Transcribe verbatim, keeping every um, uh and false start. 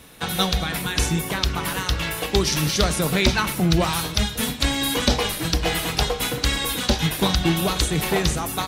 Não vai mais ficar parado, hoje o Joyce é o rei na rua. E quando a certeza bate